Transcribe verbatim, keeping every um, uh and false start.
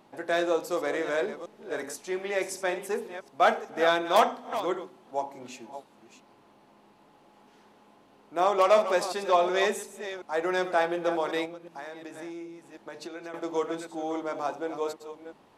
Advertise also very well. They are extremely expensive, but they are not good walking shoes. Now a lot of questions always, I don't have time in the morning, I am busy, my children have to go to school, my husband goes to